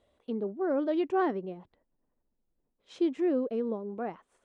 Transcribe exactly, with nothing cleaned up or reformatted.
in the world are you driving at?" She drew a long breath.